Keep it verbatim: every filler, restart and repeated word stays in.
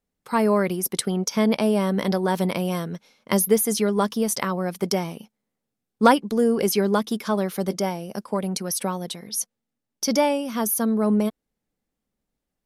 Priorities between ten a m and eleven a m, as this is your luckiest hour of the day. Light blue is your lucky color for the day, according to astrologers. Today has some romantic